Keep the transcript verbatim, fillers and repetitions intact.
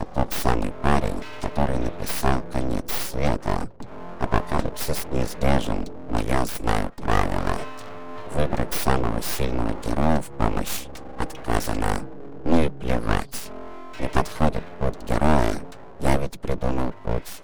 Тот самый парень, который написал «Конец света», апокалипсис неизбежен, но я знаю правила. Выбрать самого сильного героя в помощь отказано. Ну и плевать. Не подходит путь героя, я ведь придумал путь